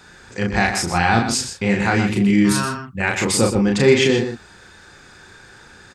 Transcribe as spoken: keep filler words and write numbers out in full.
impacts labs and how you can use natural supplementation